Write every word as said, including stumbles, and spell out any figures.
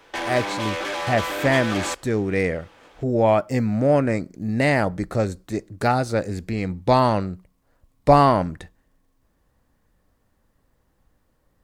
actually have families still there who are in mourning now because Gaza is being bombed, bombed.